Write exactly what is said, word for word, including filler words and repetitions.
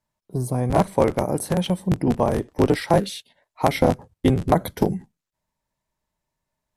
Sein Nachfolger als Herrscher von Dubai wurde Scheich Hascher bin Maktum.